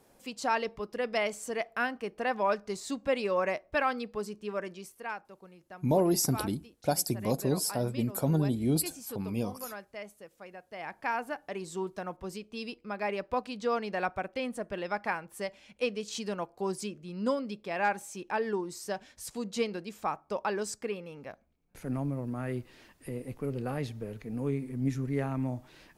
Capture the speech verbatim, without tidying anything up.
ufficiale potrebbe essere anche tre volte superiore per ogni positivo registrato. Con il tampone More recently, infatti, plastic bottles have been commonly used for milk. Al test fai da te a casa, risultano positivi magari a pochi giorni dalla partenza per le vacanze e decidono così di non dichiararsi all'U L S, sfuggendo di fatto allo screening. Il fenomeno ormai è quello dell'iceberg. Noi misuriamo